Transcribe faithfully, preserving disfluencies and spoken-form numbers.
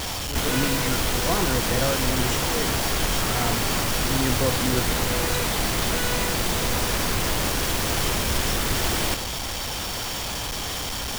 the major conglomerate that already understood um, in your book you were